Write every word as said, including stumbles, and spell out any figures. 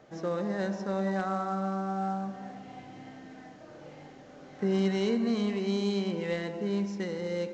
සොය සොයා පිරිනිවි වැටිසේ